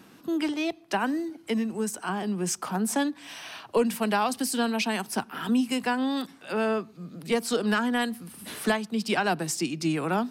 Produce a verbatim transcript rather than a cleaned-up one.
gelebt, dann in den U S A, in Wisconsin. Und von da aus bist du dann wahrscheinlich auch zur Army gegangen. Äh, jetzt so im Nachhinein vielleicht nicht die allerbeste Idee, oder?